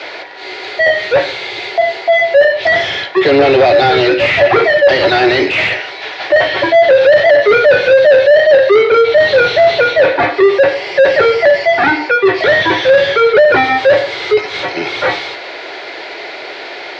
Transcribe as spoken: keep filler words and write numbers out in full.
Can run about nine inch, eight or nine inch.